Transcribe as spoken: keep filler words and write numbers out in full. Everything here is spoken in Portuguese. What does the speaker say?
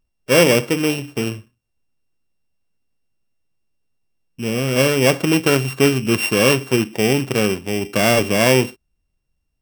É, lá também tem. Não, é, lá também tem essas coisas, o pessoal foi contra voltar às aulas.